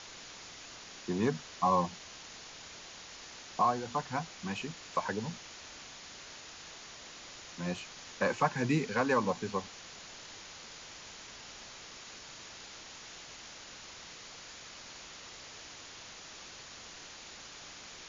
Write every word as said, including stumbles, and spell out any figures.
كبير، اه. اه يبقى فاكهة، ماشي صح كده. ماشي. آه، الفاكهة دي غالية ولا رخيصة؟